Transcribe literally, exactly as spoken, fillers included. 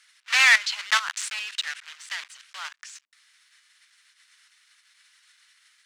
Marriage had not saved her from a sense of flux.